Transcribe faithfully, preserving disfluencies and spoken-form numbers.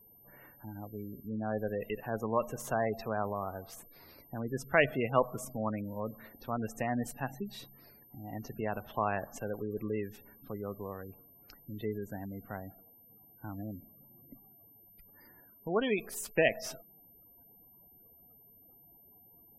Uh, we, we know that it, it has a lot to say to our lives. And we just pray for your help this morning, Lord, to understand this passage and to be able to apply it so that we would live for your glory. In Jesus' name we pray. Amen. Well, what do we expect